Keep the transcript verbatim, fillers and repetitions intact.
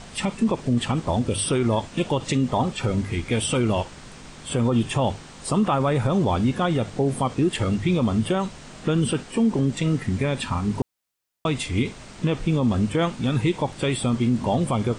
測中國共產黨嘅衰落，一個政黨長期嘅衰落。上個月初，沈大偉響《華爾街日報》發表長篇嘅文章，論述中共政權嘅殘局開始。呢一篇嘅文章引起國際上邊廣泛嘅